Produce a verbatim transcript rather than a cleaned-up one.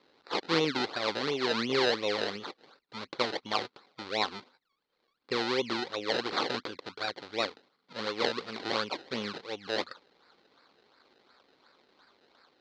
screen be held anywhere near the lens and the point marked one, there will be a whitish center to the patch of light, and a red and orange seamed or border.